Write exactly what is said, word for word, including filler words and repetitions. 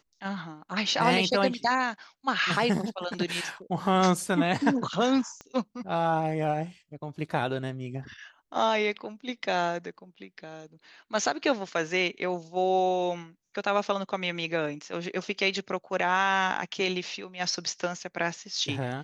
Aham. Ai, cha Né, olha, então chega a a me gen dar uma raiva falando nisso. Um ranço, né. Um ranço. Ai, ai, é complicado, né, amiga. Ai, é complicado, é complicado. Mas sabe o que eu vou fazer? Eu vou que eu estava falando com a minha amiga antes, eu j eu fiquei de procurar aquele filme A Substância pra assistir. Aham.